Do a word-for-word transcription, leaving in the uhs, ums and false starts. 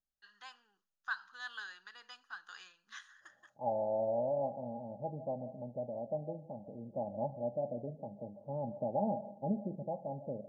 เด้งฝั่งเพื่อนเลยไม่ได้เด้งฝั่งตัวเอง อ๋ออ่าอ่าถ้าปิงปองมันมันจะแบบว่าต้องเด้งฝั่งตัวเองก่อนเนาะแล้วก็ไปเด้งฝั่งตรงข้ามแต่ว่าอันนี้คือเฉพาะการเสิร์ฟ